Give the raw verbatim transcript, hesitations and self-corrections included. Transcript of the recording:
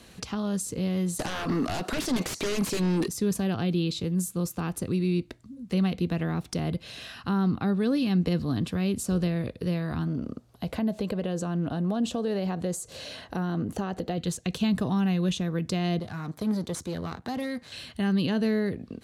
tell us is um, a person experiencing suicidal ideations, those thoughts that we be, they might be better off dead, um, are really ambivalent, right? So they're they're on. I kind of think of it as on, on one shoulder, they have this um, thought that I just, I can't go on. I wish I were dead. Um, things would just be a lot better. And on the other,